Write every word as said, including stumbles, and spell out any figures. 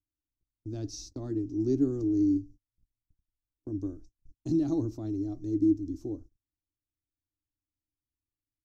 that started literally from birth. And now we're finding out maybe even before.